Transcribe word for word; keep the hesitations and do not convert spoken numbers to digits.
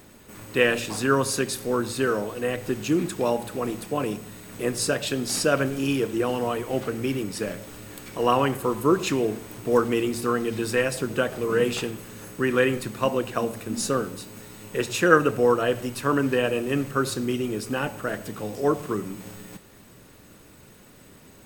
dash zero six four zero, enacted June twelfth, twenty twenty, and Section seven E of the Illinois Open Meetings Act, allowing for virtual board meetings during a disaster declaration relating to public health concerns. As chair of the board, I have determined that an in-person meeting is not practical or prudent,